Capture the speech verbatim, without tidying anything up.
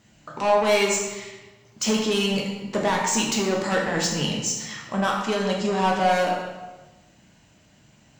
always taking the back seat to your partner's needs, or not feeling like you have a